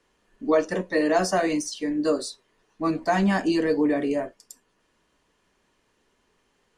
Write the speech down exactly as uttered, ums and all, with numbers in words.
Walter Pedraza venció en dos: montaña y regularidad.